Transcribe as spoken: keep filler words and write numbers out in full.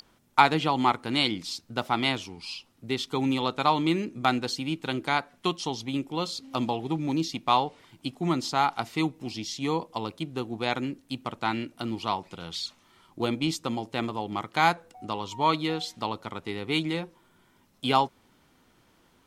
Ara ja el marquen ells, de fa mesos, des que unilateralment van decidir trencar tots els vincles amb el grup municipal i començar a fer oposició a l'equip de govern i, per tant, a nosaltres. Ho hem vist amb el tema del mercat, de les boies, de la carretera vella i altres.